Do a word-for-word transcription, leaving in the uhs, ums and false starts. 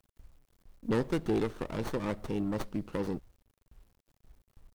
Note that data for isooctane must be present.